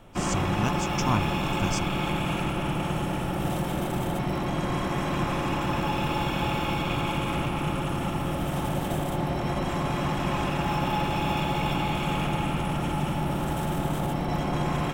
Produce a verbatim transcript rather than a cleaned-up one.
So let's try it, Professor.